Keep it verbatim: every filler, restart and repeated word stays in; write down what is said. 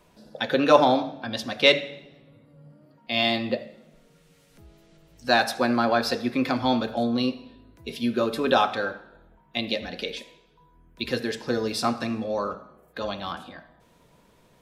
I couldn't go home. I missed my kid. And that's when my wife said, you can come home, but only if you go to a doctor and get medication, because there's clearly something more going on here.